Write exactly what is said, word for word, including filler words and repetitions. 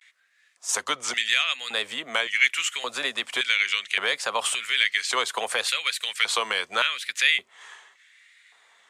Ça coûte dix milliards, à mon avis. Malgré tout ce qu'ont dit les députés de la région de Québec, ça va soulever la question, est-ce qu'on fait ça ou est-ce qu'on fait ça maintenant? Parce que, tu sais,